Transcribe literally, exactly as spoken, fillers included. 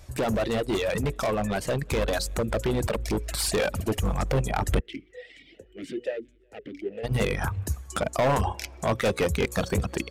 gambarnya aja ya. Ini kalau nggak salah ini kayak redstone tapi ini terputus ya, gue cuma nggak tahu ini apa sih maksudnya, apa gunanya ya. Oh oke oke oke ngerti ngerti